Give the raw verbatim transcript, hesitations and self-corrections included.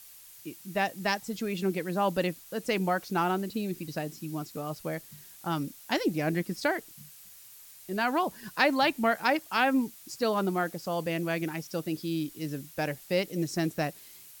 that that situation will get resolved. But if, let's say, Mark's not on the team, if he decides he wants to go elsewhere, um, I think DeAndre could start in that role. I like Mark. I, I'm still on the Marc Gasol bandwagon. I still think he is a better fit in the sense that